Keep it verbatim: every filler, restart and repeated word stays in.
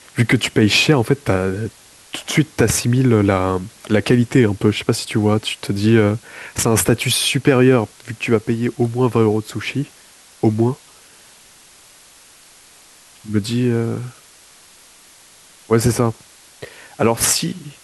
vu que tu payes cher, en fait, t'as, tout de suite, t'assimiles la, la qualité un peu. Je sais pas si tu vois, tu te dis, euh, c'est un statut supérieur, vu que tu vas payer au moins vingt euros de sushi, au moins. Je me dis, euh, ouais, c'est ça. Alors si,